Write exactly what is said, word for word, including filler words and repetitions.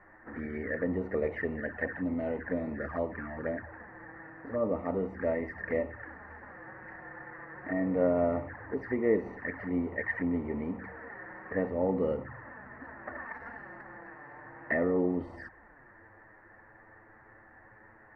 the Avengers collection, like Captain America and the Hulk and all that. It's one of the hardest guys to get, and uh, this figure is actually extremely unique. It has all the arrows